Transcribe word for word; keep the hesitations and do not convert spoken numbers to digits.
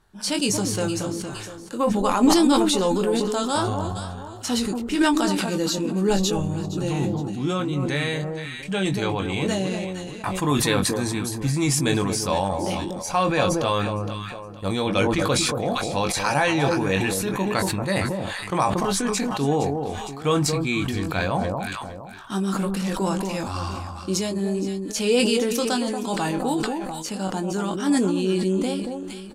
책이 있었어요. 있었어요. 그걸 보고 아무 생각 없이 너그를 보다가 사실 그 필명까지 가게 될 줄 몰랐죠. 네. 우연인데 필연이 되어버린. 네. 네. 앞으로 이제 어쨌든 비즈니스맨으로서 네. 사업의 어떤 영역을 넓힐 것이고 더 잘하려고 애를 쓸 것 같은데 그럼 앞으로 쓸 책도 그런 책이 될까요? 아마 그렇게 될 것 같아요. 아. 이제는 제 얘기를 쏟아내는 거 말고 제가 만들어 하는 일인데